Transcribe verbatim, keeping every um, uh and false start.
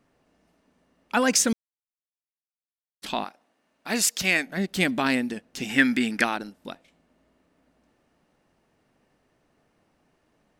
I like some taught. I just can't, I can't buy into to him being God in the flesh.